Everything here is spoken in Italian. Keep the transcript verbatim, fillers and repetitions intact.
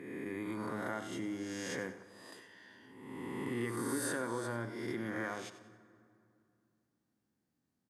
incontrarci, e, e questa è la cosa che mi piace.